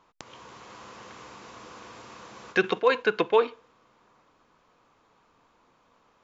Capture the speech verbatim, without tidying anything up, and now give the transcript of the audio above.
Ты тупой, ты тупой.